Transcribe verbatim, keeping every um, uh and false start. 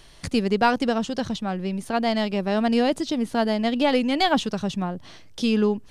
ודיברתי ברשות החשמל ועם משרד האנרגיה, והיום אני יועצת של משרד האנרגיה לענייני רשות החשמל. כאילו,